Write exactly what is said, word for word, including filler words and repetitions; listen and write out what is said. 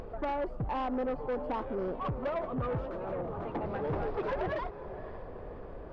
First uh, middle school track meet. Real emotional.